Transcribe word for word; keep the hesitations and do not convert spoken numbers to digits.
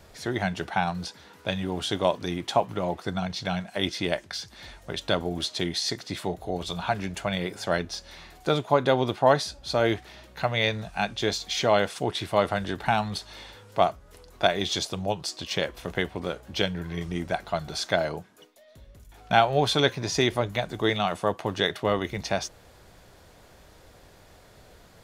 three hundred pounds. Then you've also got the top dog, the ninety-nine eighty X, which doubles to sixty-four cores and one hundred twenty-eight threads. Doesn't quite double the price, so coming in at just shy of forty-five hundred pounds, but that is just the monster chip for people that generally need that kind of scale. Now I'm also looking to see if I can get the green light for a project where we can test